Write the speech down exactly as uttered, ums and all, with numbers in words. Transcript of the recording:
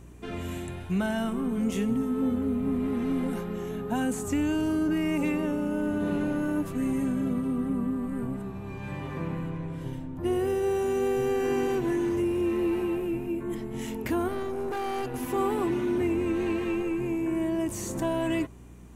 My ingenue, I'll still be here for you. Eveline, come back for me. Let's start again.